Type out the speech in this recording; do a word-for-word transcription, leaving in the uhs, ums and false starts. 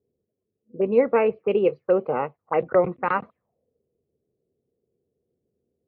The nearby city of Sota had grown fast.